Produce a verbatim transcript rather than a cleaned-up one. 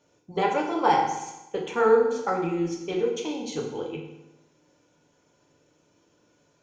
Nevertheless, the terms are used interchangeably.